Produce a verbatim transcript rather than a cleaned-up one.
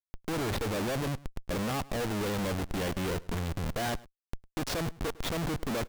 order says I love them, but I'm not all the way in love with the idea of bringing them back. With some, some good production